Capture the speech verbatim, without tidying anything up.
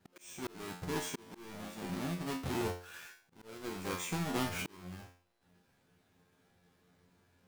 sur les procédures mises en œuvre pour la réalisation d'un film.